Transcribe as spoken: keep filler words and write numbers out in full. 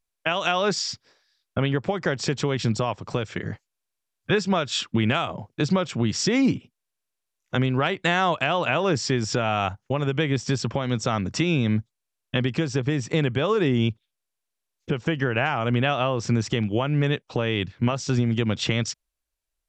El Ellis, I mean, your point guard situation's off a cliff here. This much we know. This much we see. I mean, right now, El Ellis is uh, one of the biggest disappointments on the team. And because of his inability to figure it out, I mean, El Ellis in this game, one minute played. Muss doesn't even give him a chance.